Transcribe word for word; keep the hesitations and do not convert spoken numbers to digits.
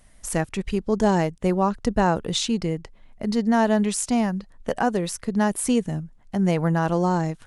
So after people died, they walked about as she did, and did not understand that others could not see them, and they were not alive.